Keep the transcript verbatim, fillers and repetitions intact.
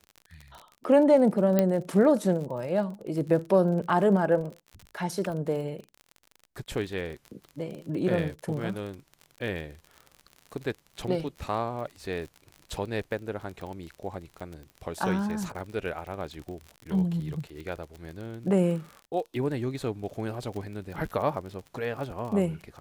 그런 데는 그러면은 불러주는 거예요? 이제 몇 번 아름아름 가시던데, 그쵸, 이제, 네, 이런 예, 루트인가? 보면은, 예, 근데 전부 네. 다 이제 전에 밴드를 한 경험이 있고 하니까는 벌써 이제 아, 사람들을 알아가지고 이렇게 음, 이렇게 얘기하다 보면은 네, 어 이번에 여기서 뭐 공연하자고 했는데 할까 하면서 그래 하자 하면 네. 이렇게